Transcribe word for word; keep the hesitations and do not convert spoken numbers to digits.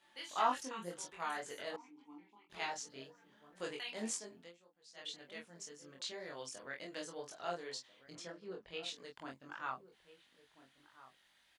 often been surprised at Edison's capacity for the instant visual perception of differences in materials that were invisible to others until he would patiently point them out.